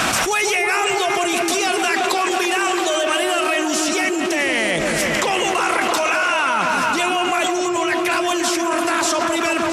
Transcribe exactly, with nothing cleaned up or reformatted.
Fue llegando por izquierda, combinando de manera reluciente con Barcolá. Llegó Mayuno, le clavó el zurdazo, primer